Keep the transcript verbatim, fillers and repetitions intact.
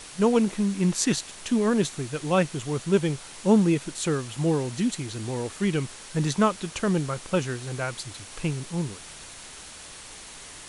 No one can insist too earnestly that life is worth living only if it serves moral duties and moral freedom, and is not determined by pleasures and absence of pain only.